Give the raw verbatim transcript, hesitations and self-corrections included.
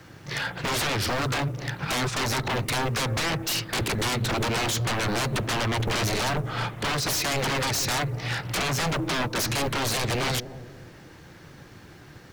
nos ajuda a fazer com que o debate aqui dentro do nosso parlamento, do parlamento brasileiro, possa se engrandecer, trazendo pautas que, inclusive, nós